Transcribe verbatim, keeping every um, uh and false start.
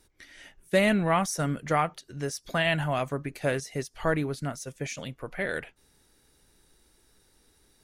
Van Rossum dropped this plan, however, because his party was not sufficiently prepared.